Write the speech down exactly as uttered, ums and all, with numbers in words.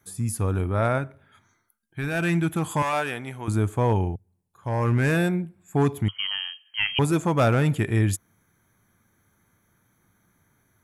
سی سال بعد پدر این دوتا خواهر یعنی حذیفه و کارمن فوت میکنه. حذیفه برای اینکه ارث